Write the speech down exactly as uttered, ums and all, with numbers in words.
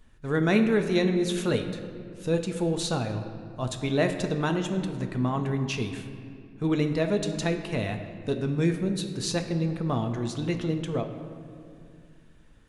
The remainder of the enemy's fleet, thirty-four sail, are to be left to the management of the Commander-in-Chief, who will endeavour to take care that the movements of the second-in-command are as little interrupted